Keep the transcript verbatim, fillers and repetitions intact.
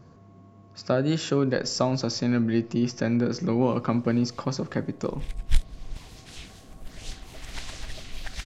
studies show that sound sustainability standards lower a company's cost of capital